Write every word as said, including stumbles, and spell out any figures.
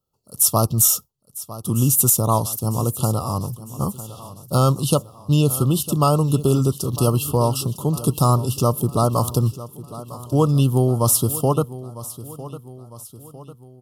Zweitens, du liest es ja raus, die haben alle keine Ahnung. Ja? Ähm, ich habe mir für mich die Meinung gebildet und die habe ich vorher auch schon kundgetan. Ich glaube, wir bleiben auf dem hohen Niveau, was wir vor der